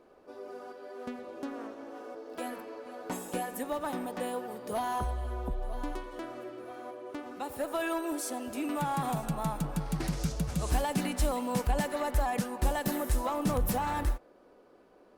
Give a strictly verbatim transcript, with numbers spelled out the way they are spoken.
Tu vas pas me mettre où toi. Ba fais volume shandi mama. Okala gili chomo, okala gawataru, okala gamutu wa unotan.